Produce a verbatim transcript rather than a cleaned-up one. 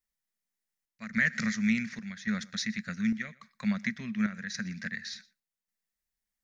Permet resumir informació específica d'un lloc com a títol d'una adreça d'interès.